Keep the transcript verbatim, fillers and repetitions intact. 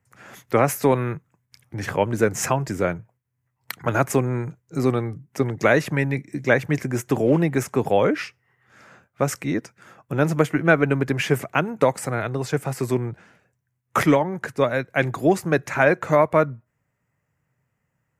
du hast so ein, nicht Raumdesign, Sounddesign. Man hat so ein, so ein, so ein gleichmäßig, gleichmäßiges, droniges Geräusch, was geht. Und dann zum Beispiel immer, wenn du mit dem Schiff andockst an ein anderes Schiff, hast du so einen Klonk, so einen großen Metallkörper,